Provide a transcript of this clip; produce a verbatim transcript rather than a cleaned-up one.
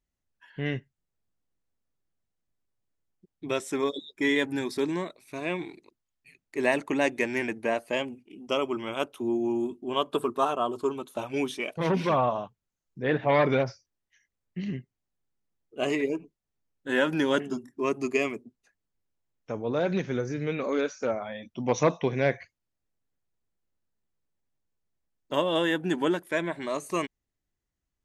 مم. بس بقول لك ايه يا ابني، وصلنا فاهم؟ العيال كلها اتجننت بقى فاهم، ضربوا المايوهات و... ونطوا في البحر على طول، ما تفهموش يعني. هوبا، ده ايه الحوار ده؟ ايوه يا ابني، ودوا ودوا جامد. طب والله يا ابني في اللذيذ منه قوي، لسه يعني انتوا اتبسطتوا هناك؟ اه اه يا ابني، بقول لك فاهم، احنا اصلا